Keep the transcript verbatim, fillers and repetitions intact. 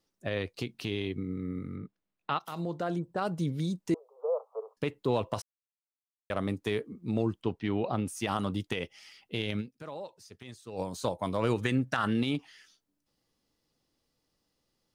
eh, che, che mh, ha, ha modalità di vite diverse rispetto al passato, chiaramente molto più anziano di te. E, però se penso, non so, quando avevo vent'anni,